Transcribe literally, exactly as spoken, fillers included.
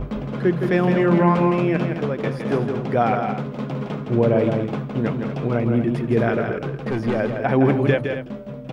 could fail me or wrong me, I feel like I still got what I, you know, what I needed to get out of it. Because yeah, I would def-